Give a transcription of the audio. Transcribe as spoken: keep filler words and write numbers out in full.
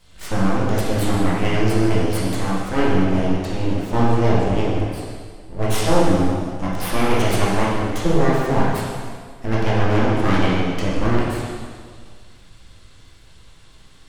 Found distance from our hands and knees and how freely they obtained the full view of the Indians, which showed them that the savages had left them too well forced, and that they were not inclined to take orders.